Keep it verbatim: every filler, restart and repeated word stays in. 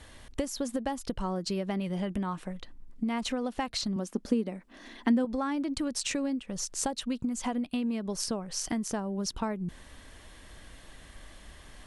This was the best apology of any that had been offered. Natural affection was the pleader, and though blinded to its true interest, such weakness had an amiable source, and so was pardon.